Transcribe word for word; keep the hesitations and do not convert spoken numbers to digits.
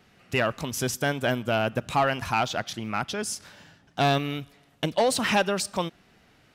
they are consistent and uh, the parent hash actually matches. Um, and also headers con